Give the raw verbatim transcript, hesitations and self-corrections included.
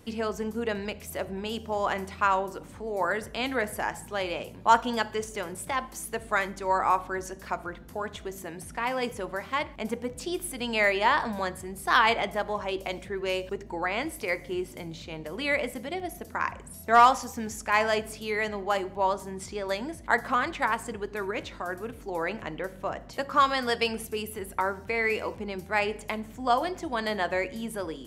Details include a mix of maple and tiled floors and recessed lighting. Walking up the stone steps, the front door offers a covered porch with some skylights overhead and a petite sitting area, and once inside, a double-height entryway with grand staircase and chandelier is a bit of a surprise. There are also some skylights here, and the white walls and ceilings are contrasted with the rich hardwood flooring underfoot. The common living spaces are very open and bright and flow into one another easily.